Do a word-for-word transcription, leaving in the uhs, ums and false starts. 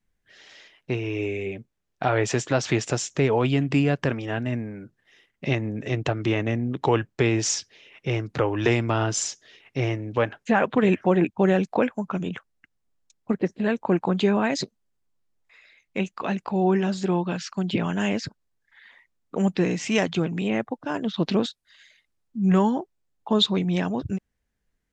Eh, a veces las fiestas de hoy en día terminan en, en, en también en golpes, en problemas, en, bueno, Claro, por el, por el, por el alcohol, Juan Camilo, porque es que el alcohol conlleva eso. El co- alcohol, las drogas conllevan a eso. Como te decía, yo en mi época, nosotros no consumíamos